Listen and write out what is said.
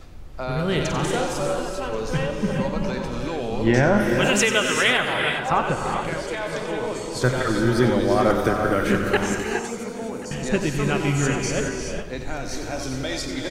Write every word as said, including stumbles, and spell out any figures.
Uh, really a toss-up? Yeah. What does it say about the Ram? Toss-up. Except they're losing a lot of their production. Said they do not be very good. It has, has an amazing